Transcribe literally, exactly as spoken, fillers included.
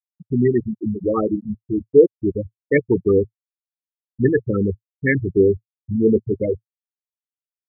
communities in the wider eastern Cross River, Ethelbert, Minnetonka, Canterbury, and Winnipesaukee.